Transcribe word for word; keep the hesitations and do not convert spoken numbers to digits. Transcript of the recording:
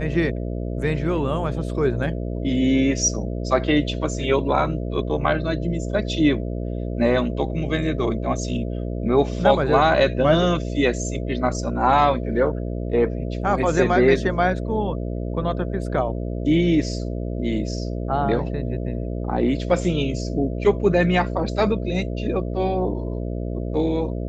Vende, vende violão, essas coisas, né? Isso. Só que, tipo assim, eu lá, eu tô mais no administrativo, né? Eu não tô como vendedor. Então, assim, o meu foco não, lá é, é Danf, é Simples Nacional, entendeu? É, tipo, ah, fazer receber... mais, mexer mais com, com nota fiscal. Isso, isso. Ah, entendeu? entendi, entendi. Aí, tipo assim, o que eu puder me afastar do cliente, eu tô, eu tô